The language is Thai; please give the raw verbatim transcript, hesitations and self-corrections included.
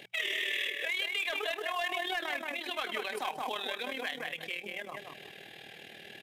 ไอ้นี่กับเพื่อนด้วยนี่คืออะไรนี่คือแบบอยู่กันสองคนแล้วก็มีแหวนในเค้กเงี้ยหรอ